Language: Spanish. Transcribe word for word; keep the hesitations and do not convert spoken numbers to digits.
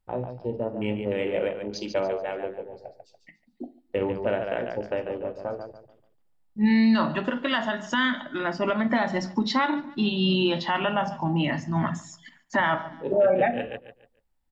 Ah, usted también debería ver música bailable como salsa. ¿Te gusta la salsa? ¿Sabes bailar salsa? No, yo creo que la salsa la solamente la sé escuchar y echarla a las comidas, no más. O sea, ¿puedo bailar?